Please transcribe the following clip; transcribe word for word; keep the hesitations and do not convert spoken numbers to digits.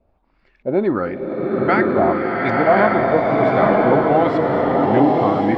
At any rate, the backdrop is that I have a book list out of low-cost new economy